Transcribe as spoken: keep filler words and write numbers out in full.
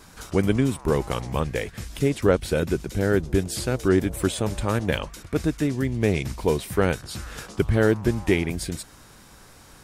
When the news broke on Monday, Kate's rep said that the pair had been separated for some time now, but that they remained close friends. The pair had been dating since